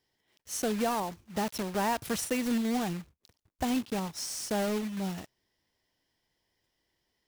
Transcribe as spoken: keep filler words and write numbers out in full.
So, y'all, that's a wrap for season one. Thank y'all so much.